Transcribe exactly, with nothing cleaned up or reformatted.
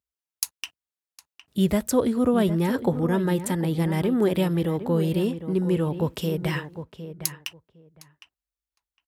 Ithatũ igũrũ wa inya kũhũra maita na igana rĩmwe rĩa mĩrongo ĩrĩ nĩ mĩrongo kenda.